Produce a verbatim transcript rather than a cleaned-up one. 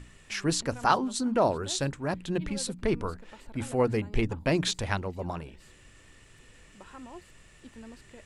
risk one thousand dollars sent wrapped in a piece of paper before they'd pay the banks to handle the money.